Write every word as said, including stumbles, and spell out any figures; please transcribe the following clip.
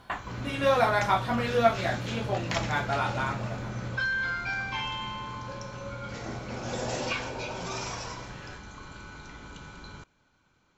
นี่เลือกแล้วนะครับถ้าไม่เลือกเนี่ยพี่คงทำงานตลาดล่างหมดแล้วครับ